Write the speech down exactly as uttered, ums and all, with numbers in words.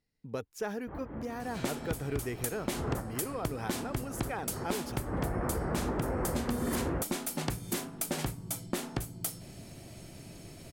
बच्चाहरूको प्यारा हरकतहरू देखेर मेरो अनुहारमा मुस्कान आउँछ।